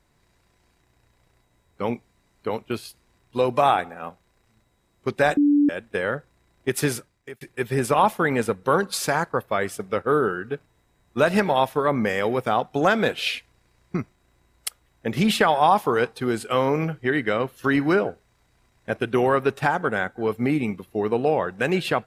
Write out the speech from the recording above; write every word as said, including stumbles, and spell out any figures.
Don't, don't just blow by now. Put that dead there. It's his, if, if his offering is a burnt sacrifice of the herd, let him offer a male without blemish. Hmm. And he shall offer it to his own, here you go, free will, at the door of the tabernacle of meeting before the Lord. Then he shall